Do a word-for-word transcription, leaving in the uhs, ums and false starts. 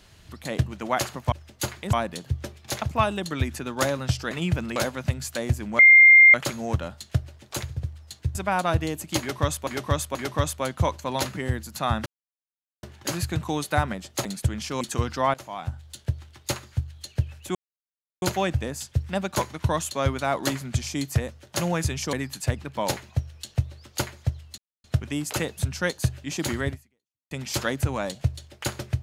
lubricated with the wax provided. Apply liberally to the rail and straighten evenly so everything stays in working order. It's a bad idea to keep your crossbow, your crossbow, your crossbow cocked for long periods of time, as this can cause damage things to ensure to a dry fire. To avoid this, never cock the crossbow without reason to shoot it, and always ensure ready to take the bolt. With these tips and tricks, you should be ready to get things straight away.